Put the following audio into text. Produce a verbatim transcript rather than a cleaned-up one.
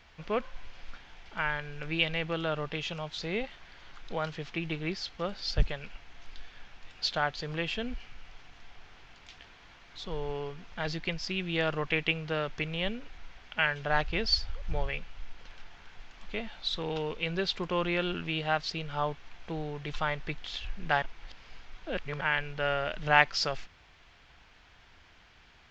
input, and we enable a rotation of say one hundred fifty degrees per second. Start simulation. So as you can see, we are rotating the pinion and rack is moving. Okay, so in this tutorial we have seen how to define pitch diagram and the racks of